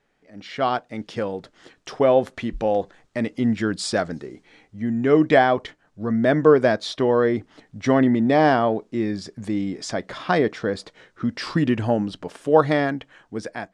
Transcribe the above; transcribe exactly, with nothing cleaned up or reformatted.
and shot and killed twelve people and injured seventy. You no doubt remember that story. Joining me now is the psychiatrist who treated Holmes beforehand, was at